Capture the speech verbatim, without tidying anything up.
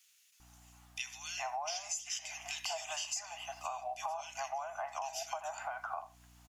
Wir wollen, wir wollen schließlich kein natürliches Europa. Wir wollen ein Europa der Völker.